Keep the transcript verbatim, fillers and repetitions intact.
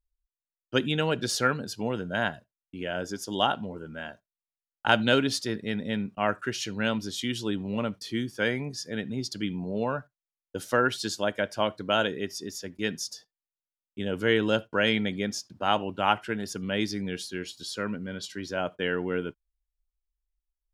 But you know what? Discernment's more than that, you guys. It's a lot more than that. I've noticed it in, in our Christian realms. It's usually one of two things, and it needs to be more. The first is, like I talked about it, it's it's against, you know, very left brain against Bible doctrine. It's amazing. There's there's discernment ministries out there where the